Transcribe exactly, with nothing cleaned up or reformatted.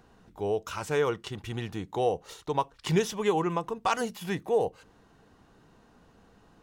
있고 가사에 얽힌 비밀도 있고 또 막 기네스북에 오를 만큼 빠른 히트도 있고